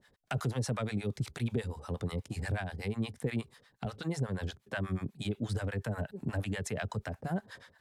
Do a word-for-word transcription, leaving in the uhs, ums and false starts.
ako sme sa bavili o tých príbehoch alebo nejakých hrách, hej, niektorí, ale to neznamená, že tam je uzavretá navigácia ako taká,